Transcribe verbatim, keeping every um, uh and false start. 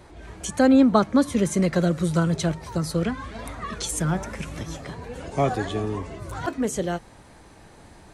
Titanic'in batma süresi ne kadar buzdağına çarptıktan sonra? iki saat kırk dakika. Hadi canım. Bak mesela